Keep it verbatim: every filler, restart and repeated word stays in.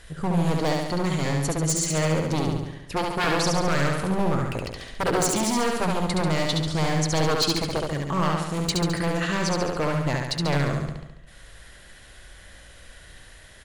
whom he had left in the hands of Missus Harriet Dean, three quarters of a mile from Newmarket, but it was easier for him to imagine plans by which he could get them off than to incur the hazard of going back to Maryland.